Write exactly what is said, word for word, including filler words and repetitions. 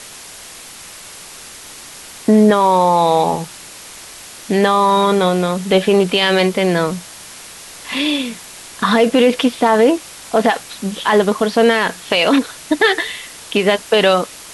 No, no, no, no, definitivamente no. Ay, pero es que, ¿sabes? O sea, a lo mejor suena feo, quizás, pero